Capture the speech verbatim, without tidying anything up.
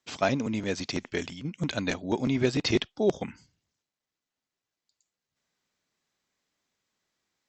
Freien Universität Berlin und an der Ruhr-Universität Bochum.